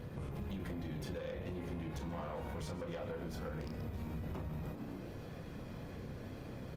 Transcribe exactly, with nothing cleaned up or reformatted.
you can do today and you can do tomorrow for somebody out there who's hurting.